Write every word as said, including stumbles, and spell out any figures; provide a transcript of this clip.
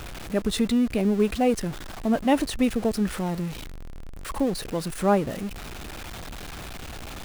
The opportunity came a week later, on that never-to-be-forgotten Friday. Of course it was a Friday.